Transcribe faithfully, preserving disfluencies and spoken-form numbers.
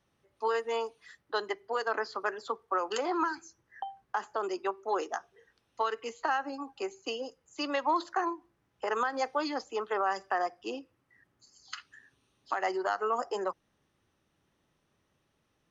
pueden, donde puedo resolver sus problemas hasta donde yo pueda, porque saben que si, si me buscan, Germania Cuello siempre va a estar aquí para ayudarlos en los